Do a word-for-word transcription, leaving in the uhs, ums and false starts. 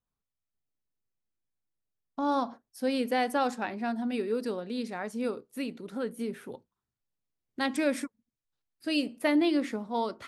哦，所以在造船上，他们有悠久的历史，而且有自己独特的技术。那这是，所以在那个时候，